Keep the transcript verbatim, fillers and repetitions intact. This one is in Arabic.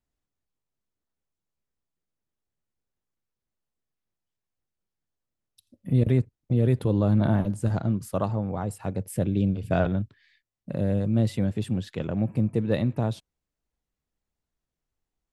يا ريت يا ريت والله، انا قاعد زهقان بصراحة وعايز حاجة تسليني فعلا. آه ماشي، مفيش مشكلة، ممكن تبدأ انت عشان